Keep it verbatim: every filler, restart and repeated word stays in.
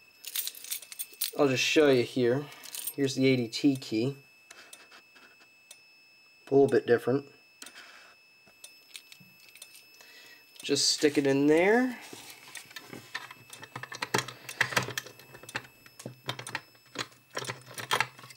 I'll just show you here. Here's the A D T key. A little bit different. Just stick it in there.